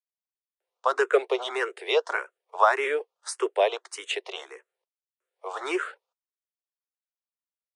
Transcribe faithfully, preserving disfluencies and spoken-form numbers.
Под аккомпанемент ветра в арию вступали птичьи трели. В них